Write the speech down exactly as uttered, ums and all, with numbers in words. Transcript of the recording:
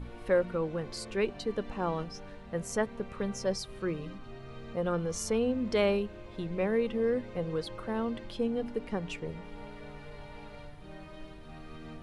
Ferko went straight to the palace and set the princess free, and on the same day he married her and was crowned king of the country.